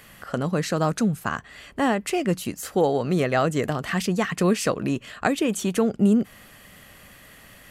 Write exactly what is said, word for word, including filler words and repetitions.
可能会受到重罚。那这个举措我们也了解到它是亚洲首例，而这其中您